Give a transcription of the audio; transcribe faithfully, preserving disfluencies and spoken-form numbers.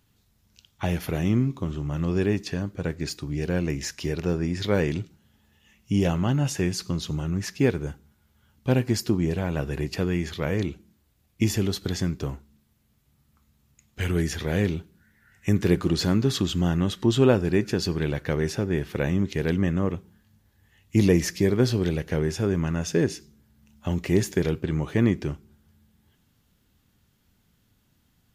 a Efraín con su mano derecha para que estuviera a la izquierda de Israel, y a Manasés con su mano izquierda para que estuviera a la derecha de Israel, y se los presentó. Pero Israel, entrecruzando sus manos, puso la derecha sobre la cabeza de Efraín, que era el menor, y la izquierda sobre la cabeza de Manasés, aunque éste era el primogénito.